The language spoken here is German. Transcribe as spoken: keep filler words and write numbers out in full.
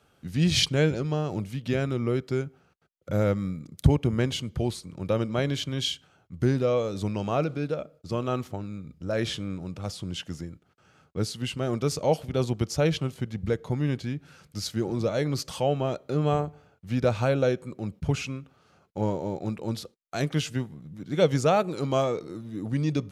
wie schnell immer und wie gerne Leute ähm, tote Menschen posten. Und damit meine ich nicht Bilder, so normale Bilder, sondern von Leichen und hast du nicht gesehen. Weißt du, wie ich meine? Und das ist auch wieder so bezeichnet für die Black Community, dass wir unser eigenes Trauma immer wieder highlighten und pushen und uns eigentlich, wir, Digga, wir sagen immer, we need a